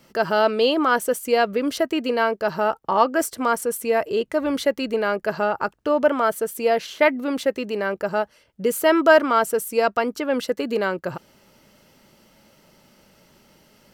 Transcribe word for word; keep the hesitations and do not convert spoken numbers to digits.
कः मे मासस्य विंशतिदिनाङ्कः आगस्ट् मासस्य एकविंशतिदिनाङ्कः अक्टोबर् मासस्य षड्विंशतिदिनाङ्कः डिसेम्बर् मासस्य पञ्चविंशतिदिनाङ्कः